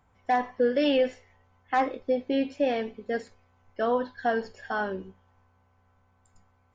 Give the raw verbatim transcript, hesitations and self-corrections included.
That police had interviewed him in his Gold Coast home.